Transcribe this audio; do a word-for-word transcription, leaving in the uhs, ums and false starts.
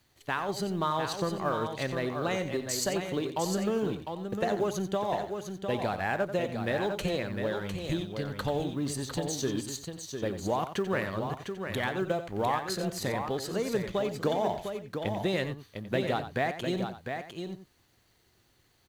thousand miles from Earth, and they landed safely on the moon. But that wasn't all. They got out of that metal can wearing heat and cold-resistant suits. They walked around, gathered up rocks and samples. They even played golf. And then they got back in.